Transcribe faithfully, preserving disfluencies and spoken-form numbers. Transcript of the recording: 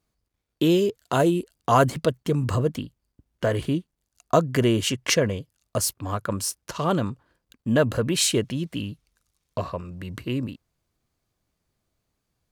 ए I आधिपत्यं भवति तर्हि अग्रे शिक्षणे अस्माकं स्थानं न भविष्यतीति अहं बिभेमि।